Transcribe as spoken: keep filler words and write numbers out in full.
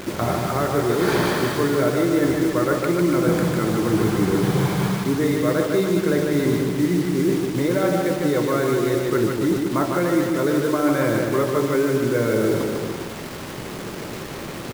ஆகவே இப்பொழுது அதே அணிக்கு வடக்கிலும் நடக்க கண்டு கொண்டிருக்கிறது. இதை வடக்கையும் கிழக்கையும் பிரித்து மேலாதிக்கத்தை அவ்வாறு ஏற்படுத்தி மக்களை பலவிதமான குழப்பங்கள் இந்த